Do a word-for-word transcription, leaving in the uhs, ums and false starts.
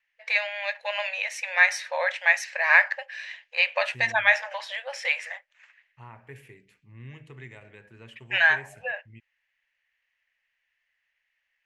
ter uma economia assim mais forte, mais fraca, e aí pode pesar Sim. mais no bolso de vocês, né? Ah, perfeito. Muito obrigado, Beatriz. Acho que eu vou querer sim. Nada.